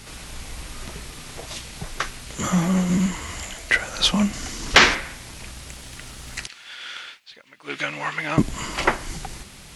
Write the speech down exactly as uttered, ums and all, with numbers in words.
Um, try this one. Just got my glue gun warming up.